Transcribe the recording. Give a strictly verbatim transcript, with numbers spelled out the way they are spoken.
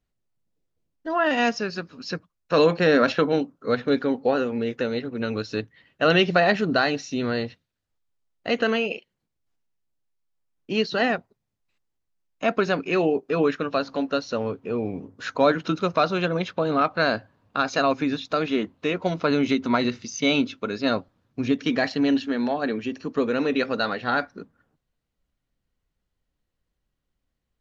Não é essa, você, você falou que eu acho que eu, con- eu acho que eu concordo meio que também com a opinião de você. Ela meio que vai ajudar em si, mas aí também isso é, é, por exemplo, eu, eu hoje quando faço computação, eu os códigos, tudo que eu faço, eu geralmente ponho lá pra, ah, sei lá, eu fiz isso de tal jeito. Ter como fazer um jeito mais eficiente, por exemplo, um jeito que gaste menos memória, um jeito que o programa iria rodar mais rápido.